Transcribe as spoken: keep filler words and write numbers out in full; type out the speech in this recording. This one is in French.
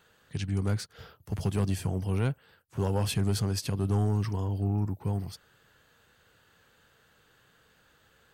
H B O Max pour produire différents projets. Faudra voir si elle veut s'investir dedans, jouer un rôle ou quoi. On en sait